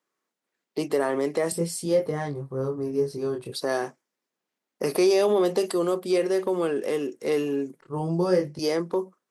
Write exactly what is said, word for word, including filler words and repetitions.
Literalmente hace siete años, fue dos mil dieciocho. O sea, es que llega un momento en que uno pierde como el, el, el rumbo del tiempo